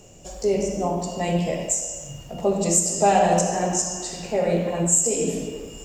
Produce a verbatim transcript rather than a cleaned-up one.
did not make it. Apologies to Bernard and to Kerry and Steve.